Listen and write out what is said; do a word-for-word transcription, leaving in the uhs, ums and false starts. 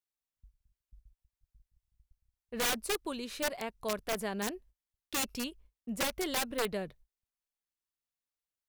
রাজ্য পুলিশের এক কর্তা জানান, কেটি, জাতে ল্যাব্রেডর